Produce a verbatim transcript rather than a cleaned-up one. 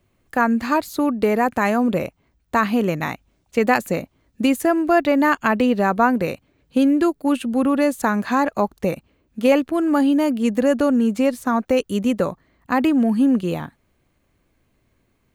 ᱠᱟᱱᱫᱷᱟᱨ ᱥᱩᱨ ᱰᱮᱨᱟ ᱛᱟᱭᱚᱢ ᱨᱮ ᱛᱟᱸᱦᱮ ᱞᱮᱱᱟᱭ ᱪᱮᱫᱟᱜ ᱥᱮ ᱫᱤᱥᱚᱢᱵᱚᱨ ᱨᱮᱱᱟᱜ ᱟᱹᱰᱤ ᱨᱟᱵᱟᱝ ᱨᱮ ᱦᱤᱱᱫᱩᱠᱩᱥ ᱵᱩᱨᱩ ᱨᱮ ᱥᱟᱸᱜᱷᱟᱨ ᱚᱠᱛᱮ ᱜᱮᱞᱯᱩᱱ ᱢᱚᱦᱤᱱᱟᱹ ᱜᱤᱫᱽᱨᱟᱹ ᱫᱚ ᱱᱤᱡᱮᱨ ᱥᱟᱣᱛᱮ ᱤᱫᱤ ᱫᱚ ᱟᱹᱰᱤ ᱢᱩᱦᱤᱢ ᱜᱮᱭᱟ ᱾